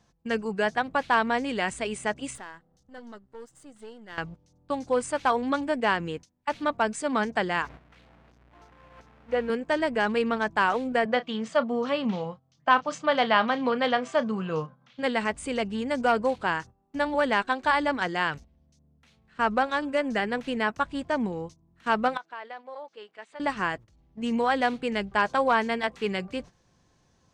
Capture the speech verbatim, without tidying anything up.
Nag-ugat ang patama nila sa isa't isa, nang mag-post si Zainab, tungkol sa taong manggagamit, at mapagsamantala. Ganun talaga, may mga taong dadating sa buhay mo, tapos malalaman mo na lang sa dulo, na lahat sila ginagago ka, nang wala kang kaalam-alam. Habang ang ganda ng pinapakita mo, habang akala mo okay ka sa lahat, di mo alam pinagtatawanan at pinagtit